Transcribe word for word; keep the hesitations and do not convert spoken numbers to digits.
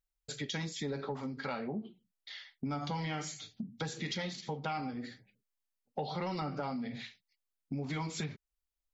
bezpieczeństwie lekowym kraju. Natomiast bezpieczeństwo danych, ochrona danych mówiących